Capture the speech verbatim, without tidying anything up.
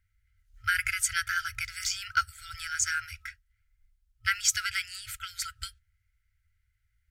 Margaret se natáhla ke dveřím a uvolnila zámek. Na místo vedle ní vklouzl Bob.